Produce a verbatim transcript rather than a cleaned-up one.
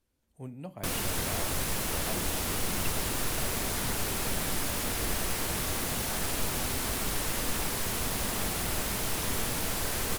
Und noch ein